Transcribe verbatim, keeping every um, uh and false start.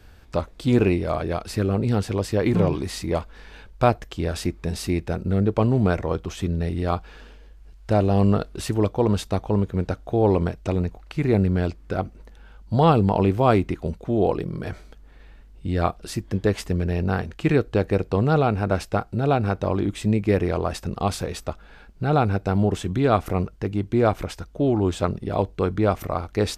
kirjaa ja siellä on ihan sellaisia irrallisia mm. pätkiä sitten siitä. Ne on jopa numeroitu sinne ja täällä on sivulla kolmesataakolmekymmentäkolme tällainen kirja nimeltä Maailma oli vaiti, kun kuolimme. Ja sitten teksti menee näin. Kirjoittaja kertoo nälänhädästä. Nälänhätä oli yksi nigerialaisten aseista. Nälänhätä mursi Biafran, teki Biafrasta kuuluisan ja auttoi Biafraa kestämään.